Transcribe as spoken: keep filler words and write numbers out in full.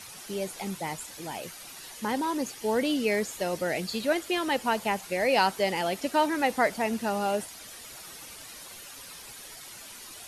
happiest and best life. My mom is forty years sober, and she joins me on my podcast very often. I like to call her my part-time co-host.